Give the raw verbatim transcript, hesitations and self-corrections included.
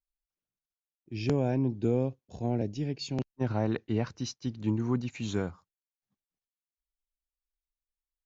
Johann Dore prend la direction générale et artistique du nouveau diffuseur.